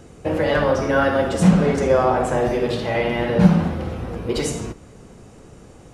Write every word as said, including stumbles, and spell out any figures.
And for animals, you know, and like just a couple years ago I decided to be a vegetarian, and it just